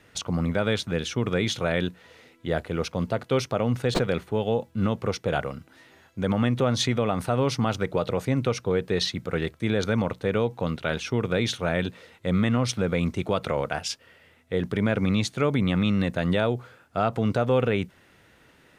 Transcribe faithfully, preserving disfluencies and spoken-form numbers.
las comunidades del sur de Israel y a que los contactos para un cese del fuego no prosperaron. De momento han sido lanzados más de cuatrocientos cohetes y proyectiles de mortero contra el sur de Israel en menos de veinticuatro horas. El primer ministro, Benjamin Netanyahu, ha apuntado reiteradamente